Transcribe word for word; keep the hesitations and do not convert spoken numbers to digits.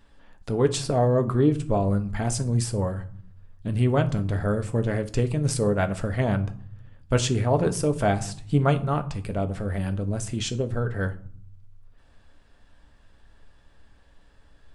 The witch sorrow grieved Balin passingly sore, and he went unto her for to have taken the sword out of her hand, but she held it so fast he might not take it out of her hand unless he should have hurt her.